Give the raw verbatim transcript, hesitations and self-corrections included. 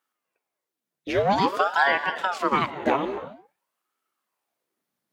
You really thought I had for that dumb?